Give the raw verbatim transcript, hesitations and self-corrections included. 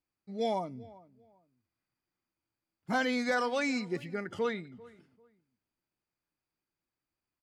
one. Honey, you got to leave if you're going to cleave.